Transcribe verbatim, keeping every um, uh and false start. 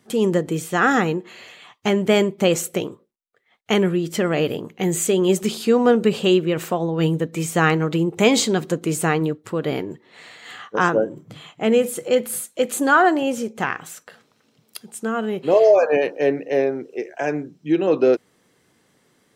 the design and then testing and reiterating and seeing, is the human behavior following the design or the intention of the design you put in? Um, right. And it's it's it's not an easy task. It's not an no, and and and and you know the